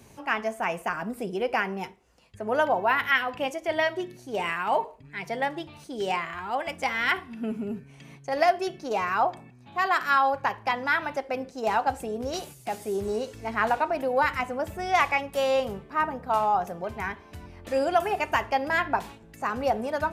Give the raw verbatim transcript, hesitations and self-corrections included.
ต้องการจะใส่สามสีด้วยกันเนี่ยสมมุติเราบอกว่าอ่ะโอเคฉันจะเริ่มที่เขียวอ่ะจะเริ่มที่เขียวนะจ๊ะ จะเริ่มที่เขียวถ้าเราเอาตัดกันมากมันจะเป็นเขียวกับสีนี้กับสีนี้นะคะเราก็ไปดูว่าอ่ะสมมติเสื้อกางเกงผ้าพันคอสมมตินะหรือเราไม่อยากจะตัดกันมากแบบสามเหลี่ยมนี้เราต้อง